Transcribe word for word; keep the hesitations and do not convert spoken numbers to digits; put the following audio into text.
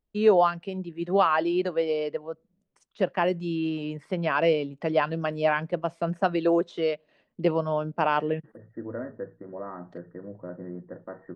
Io o anche individuali, dove devo cercare di insegnare l'italiano in maniera anche abbastanza veloce, devono impararlo in Eh, sicuramente è stimolante, perché comunque alla fine l'interfaccia